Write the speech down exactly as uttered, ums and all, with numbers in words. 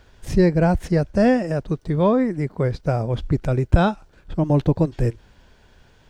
Grazie, grazie a te e a tutti voi di questa ospitalità, sono molto contento.